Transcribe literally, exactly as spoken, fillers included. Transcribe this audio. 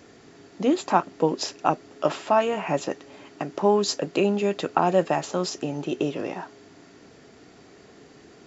These tugboats are A fire hazard and pose A danger to other vessels in the area.